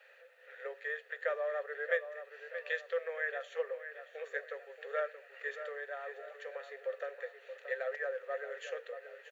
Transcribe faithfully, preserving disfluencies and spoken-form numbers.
Lo que he explicado ahora brevemente, que esto no era solo un centro cultural, que esto era algo mucho más importante en la vida del barrio del Soto.